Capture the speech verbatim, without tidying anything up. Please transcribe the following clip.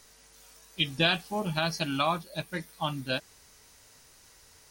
It therefore has a large effect on the